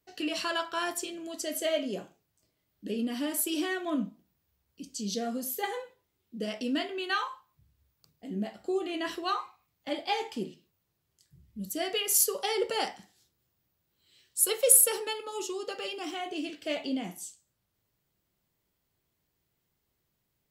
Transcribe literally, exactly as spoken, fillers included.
شكل حلقات متتالية بينها سهام. اتجاه السهم دائما من المأكول نحو الآكل. نتابع السؤال باء. صف السهم الموجود بين هذه الكائنات.